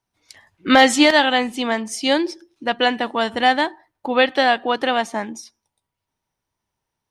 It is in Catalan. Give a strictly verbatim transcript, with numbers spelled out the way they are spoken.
Masia de grans dimensions, de planta quadrada, coberta a quatre vessants.